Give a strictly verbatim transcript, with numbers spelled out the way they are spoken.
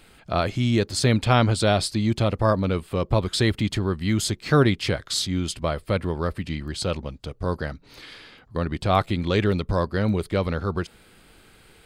Uh, he, at the same time, has asked the Utah Department of uh, Public Safety to review security checks used by federal refugee resettlement uh, program. We're going to be talking later in the program with Governor Herbert